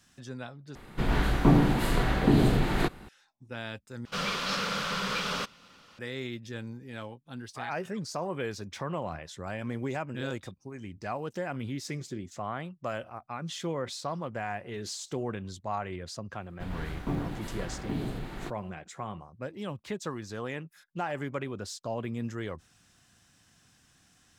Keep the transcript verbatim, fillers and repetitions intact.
imagine that just that I mean, age and you know understand. I think some of it is internalized, right? I mean, we haven't yeah. really completely dealt with it. I mean, he seems to be fine, but I, I'm sure some of that is stored in his body of some kind of memory, you know, P T S D from that trauma. But you know, kids are resilient. Not everybody with a scalding injury or